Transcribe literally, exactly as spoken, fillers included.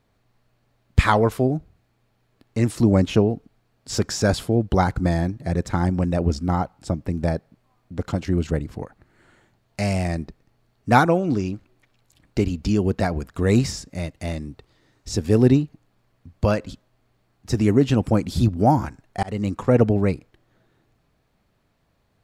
powerful, influential, successful black man at a time when that was not something that the country was ready for. And not only did he deal with that with grace and, and civility, but he, to the original point, he won at an incredible rate.